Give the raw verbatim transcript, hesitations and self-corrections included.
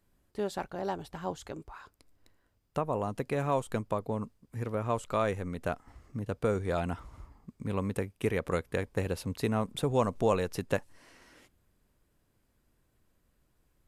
työsarka elämästä hauskempaa? Tavallaan tekee hauskempaa, kun on hirveän hauska aihe, mitä, mitä pöyhiä aina, milloin mitäkin kirjaprojekteja tehdessä. Mutta siinä on se huono puoli, että sitten